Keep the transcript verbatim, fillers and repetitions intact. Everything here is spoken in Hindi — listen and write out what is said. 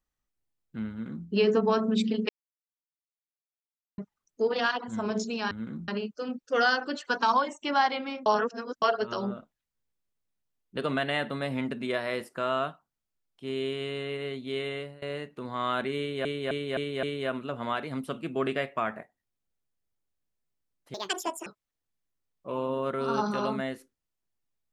हम्म। ये तो बहुत मुश्किल तो यार समझ नहीं आ हम्म। रही। तुम थोड़ा कुछ बताओ इसके बारे में और मैं वो और बताऊं। अ, देखो मैंने तुम्हें हिंट दिया है इसका कि ये है तुम्हारी या, या, या, या, या मतलब हमारी हम सबकी बॉडी का एक पार्ट है। ठीक है। अच्छा अच्छा। और हाँ चलो हाँ। मैं